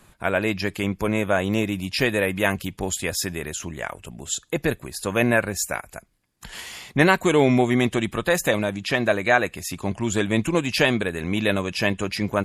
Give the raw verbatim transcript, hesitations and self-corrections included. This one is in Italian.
alla legge che imponeva ai neri di cedere ai bianchi i posti a sedere sugli autobus, e per questo venne arrestata. Ne nacquero un movimento di protesta e una vicenda legale che si concluse il ventuno dicembre del millenovecentocinquantasette